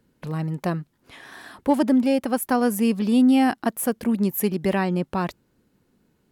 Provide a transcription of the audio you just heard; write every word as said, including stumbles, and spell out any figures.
парламента. Поводом для этого стало заявление от сотрудницы либеральной партии